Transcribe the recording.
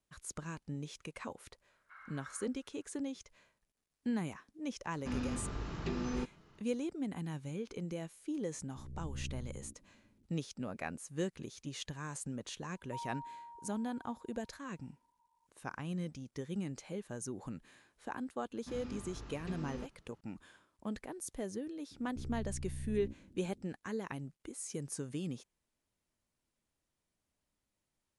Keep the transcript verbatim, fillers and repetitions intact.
Weihnachtsbraten nicht gekauft. Noch sind die Kekse nicht, naja, nicht alle gegessen. Wir leben in einer Welt, in der vieles noch Baustelle ist. Nicht nur ganz wirklich die Straßen mit Schlaglöchern, sondern auch übertragen. Vereine, die dringend Helfer suchen, Verantwortliche, die sich gerne mal wegducken und ganz persönlich manchmal das Gefühl, wir hätten alle ein bisschen zu wenig